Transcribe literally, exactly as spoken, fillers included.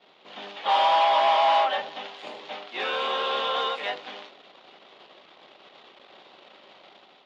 all that you get.